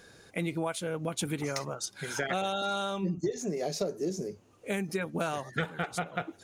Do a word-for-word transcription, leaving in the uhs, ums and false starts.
and you can watch a watch a video of us. Exactly. Um, and Disney, I saw Disney. And uh, well,